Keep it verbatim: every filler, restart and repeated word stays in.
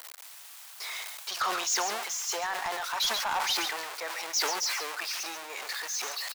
Die Kommission ist sehr an einer raschen Verabschiedung der Pensionsfondsrichtlinie interessiert.